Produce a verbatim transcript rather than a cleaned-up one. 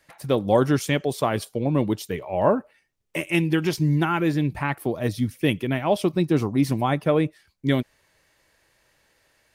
to the larger sample size form in which they are, and they're just not as impactful as you think. And I also think there's a reason why, Kelly, you know,